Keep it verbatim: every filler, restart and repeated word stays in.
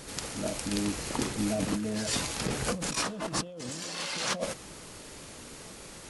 Lovely, lovely. Perfect area.